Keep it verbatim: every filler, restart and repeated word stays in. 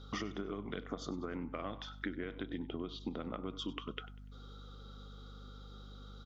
tuschelte irgendetwas in seinen Bart, gewährte den Touristen dann aber Zutritt.